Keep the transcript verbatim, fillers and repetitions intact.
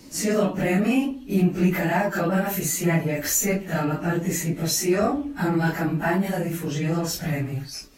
Si el premi implicarà que el beneficiari accepta la participació en la campanya de difusió dels premis.